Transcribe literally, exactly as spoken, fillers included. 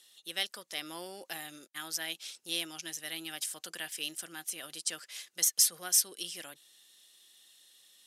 Je veľkou témou, um, naozaj nie je možné zverejňovať fotografie, informácie o deťoch bez súhlasu ich rodičov.